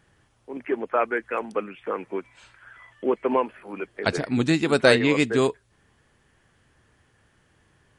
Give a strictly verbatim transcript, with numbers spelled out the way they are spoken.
उनके मुताबिक हम बलूचिस्तान को वो तमाम सहूलतें। अच्छा, मुझे ये बताइए कि जो